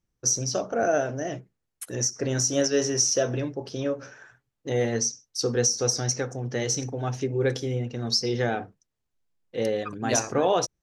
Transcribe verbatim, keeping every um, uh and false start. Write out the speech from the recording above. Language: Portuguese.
assim, só para, né, as criancinhas às vezes se abrir um pouquinho é, sobre as situações que acontecem com uma figura que, que não seja é, mais Familiar, né? próxima,